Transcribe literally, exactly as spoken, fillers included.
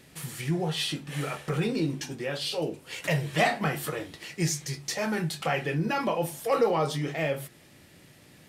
viewership you are bringing to their show. And that, my friend, is determined by the number of followers you have.